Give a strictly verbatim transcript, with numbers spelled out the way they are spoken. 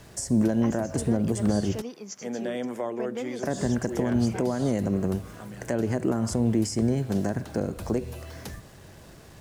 sembilan ratus sembilan puluh sembilan ribu. Dan ketentuannya ya teman-teman. Kita lihat langsung di sini, bentar, ke klik.